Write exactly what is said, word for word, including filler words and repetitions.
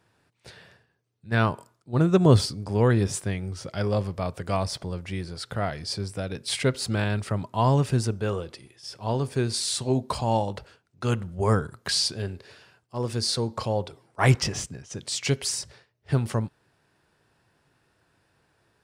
Now, one of the most glorious things I love about the gospel of Jesus Christ is that it strips man from all of his abilities, all of his so-called good works, and all of his so-called righteousness. It strips him from